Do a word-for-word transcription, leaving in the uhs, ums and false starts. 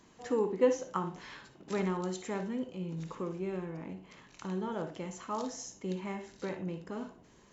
two because um when I was traveling in Korea right a lot of guest house they have bread maker